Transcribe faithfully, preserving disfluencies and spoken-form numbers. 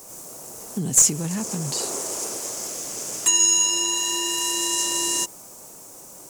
And let's see what happens.